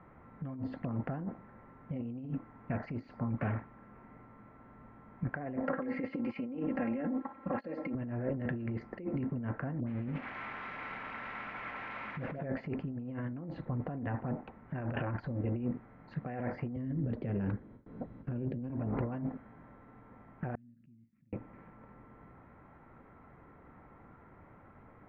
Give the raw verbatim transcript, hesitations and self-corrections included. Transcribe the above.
non-spontan, yang ini reaksi spontan. Maka elektrolisis di sini kita lihat proses di mana energi listrik digunakan ini. Reaksi kimia non-spontan dapat uh, berlangsung, jadi supaya reaksinya berjalan. Lalu dengan bantuan uh,